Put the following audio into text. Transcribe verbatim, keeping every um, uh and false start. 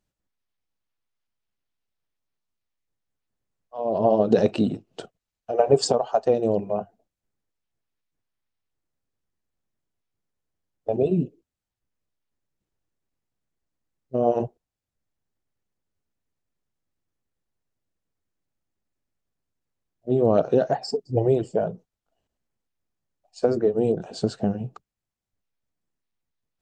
اه اه، ده اكيد. انا نفسي اروحها تاني والله. جميل. اه. ايوه، يا احساس جميل فعلا. احساس جميل، احساس جميل.